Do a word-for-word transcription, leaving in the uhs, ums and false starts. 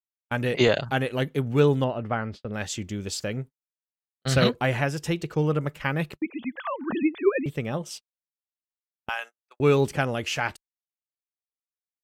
and it yeah. and it like it will not advance unless you do this thing. Mm-hmm. So I hesitate to call it a mechanic because you can't really do anything else, and the world kind of like shatters.